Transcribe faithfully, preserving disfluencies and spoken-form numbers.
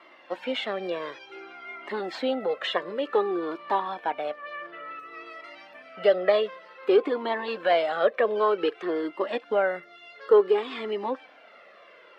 ở phía sau nhà, thường xuyên buộc sẵn mấy con ngựa to và đẹp. Gần đây, tiểu thư Mary về ở trong ngôi biệt thự của Edward, cô gái hai mươi mốt.